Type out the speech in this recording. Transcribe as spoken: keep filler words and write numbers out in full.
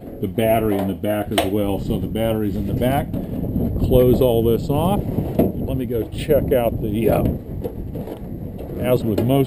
the battery in the back as well. So the battery's in the back. Close all this off. Let me go check out the, uh, as with most